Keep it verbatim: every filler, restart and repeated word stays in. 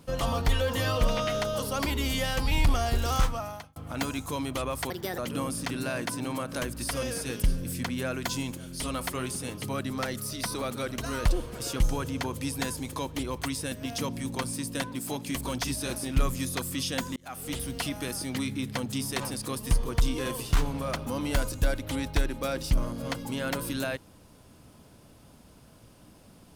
I know they call me Baba for I don't see the lights, no matter if the sun is set. If you be halogen, sun and fluorescent. Body mighty, so I got the bread. It's your body, but business me cop me up recently. Chop you consistently, fuck you if congested. In love you sufficiently, I fit to keep it. In we eat on these settings, cause this body heavy. Mommy and daddy created the body. Me I know feel like